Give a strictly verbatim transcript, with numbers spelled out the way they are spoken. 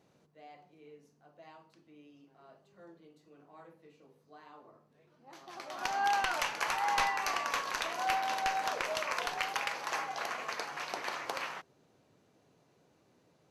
that is about to be uh, turned into an artificial flower.